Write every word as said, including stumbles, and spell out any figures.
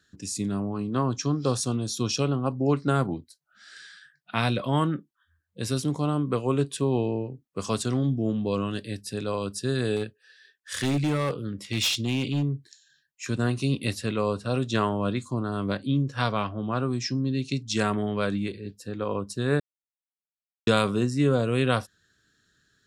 سینما اینا، چون داستان سوشال انقدر بولد نبود. الان احساس میکنم به قول تو به خاطر اون بمباران اطلاعاته خیلی ها تشنه این شدن که این اطلاعات رو جمع‌آوری کنن و این توهم رو بهشون میده که جمع‌آوری اطلاعات مجوزیه برای رفت